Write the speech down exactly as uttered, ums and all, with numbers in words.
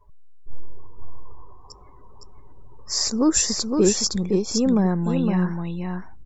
слушать песню любимая моя моя